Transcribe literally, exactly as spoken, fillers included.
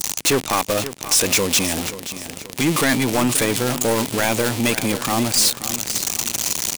"Dear Papa," said Georgiana, "will you grant me one favor, or rather, make me a promise?"